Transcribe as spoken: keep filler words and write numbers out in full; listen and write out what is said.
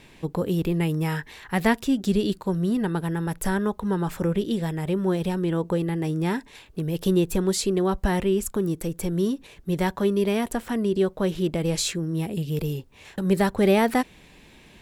mĩrongo ĩrĩ na inya. Athaki ngiri ikũmi na magana matano kuma mabũrũri igana rĩmwe rĩa mĩrongo ĩna na inya nĩmekinyĩtie mũciĩ-inĩ wa Paris kũnyita itemi mĩthako-inĩ ĩrĩa yatabanirio kwa ihinda rĩa ciumia igĩrĩ. Mĩthako ĩrĩa